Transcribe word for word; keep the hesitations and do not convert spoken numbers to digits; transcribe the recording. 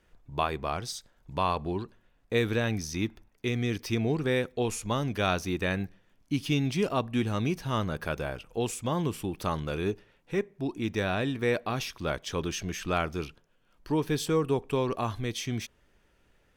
Baybars, Babur, Evrengzip, Emir Timur ve Osman Gazi'den ikinci. Abdülhamit Han'a kadar Osmanlı sultanları hep bu ideal ve aşkla çalışmışlardır. Profesör Doktor Ahmet Şimşek